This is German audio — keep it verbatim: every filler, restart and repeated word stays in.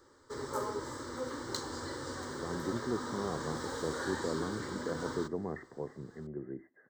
Sein dunkles Haar war etwas silberlang und er hatte Sommersprossen im Gesicht.